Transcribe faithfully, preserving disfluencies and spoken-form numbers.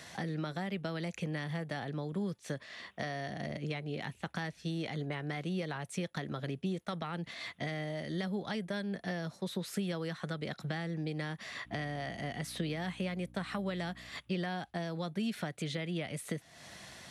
المغاربة، ولكن هذا الموروث يعني الثقافي المعماري العتيق المغربي طبعا له أيضا خصوصية ويحظى بإقبال من السياح، يعني تحول إلى وظيفة تجارية استثمارية